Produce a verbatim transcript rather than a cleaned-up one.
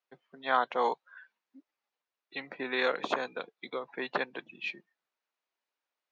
加利福尼亚州因皮里尔县的一个非建制地区。